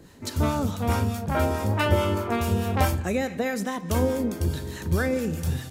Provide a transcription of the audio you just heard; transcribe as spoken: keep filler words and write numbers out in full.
Yet there's that bold, brave